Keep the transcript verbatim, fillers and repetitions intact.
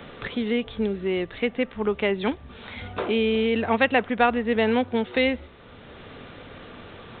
privé qui nous est prêté pour l'occasion. Et en fait, la plupart des événements qu'on fait,